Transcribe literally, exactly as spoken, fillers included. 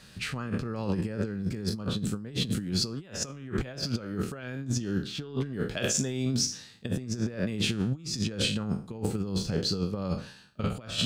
try and put it all together and get as much information for you. So yeah, some of your passwords are your friends, your children, your pets' names, and things of that nature. We suggest you don't go for those types of uh, uh, questions.